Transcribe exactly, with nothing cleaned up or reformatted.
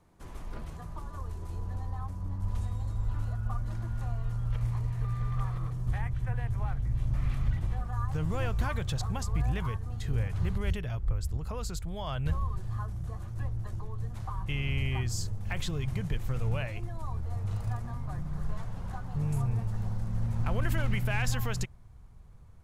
The following is an announcement from the Ministry of Public Affairs and Social Violence. Excellent work. The royal cargo chest must be delivered to a liberated outpost. The closest one is actually a good bit further away. Hmm. I wonder if it would be faster for us to